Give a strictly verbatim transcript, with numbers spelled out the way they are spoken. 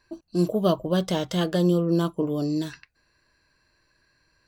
nkuba kuba taataaganya olunaku lwonna.